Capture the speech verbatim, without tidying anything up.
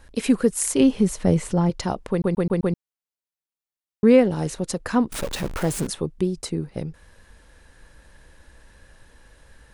If you could see his face light up when, when, when, when, when, realize what a comfort her presence would be to him.